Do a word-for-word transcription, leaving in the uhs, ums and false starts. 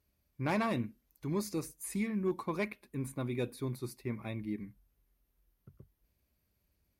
Nein, nein, du musst das Ziel nur korrekt ins Navigationssystem eingeben.